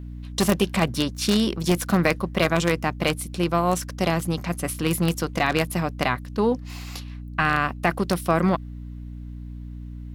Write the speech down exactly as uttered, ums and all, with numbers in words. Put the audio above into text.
Čo sa týka detí, v detskom veku prevažuje tá precitlivosť, ktorá vzniká cez sliznicu tráviaceho traktu a takúto formu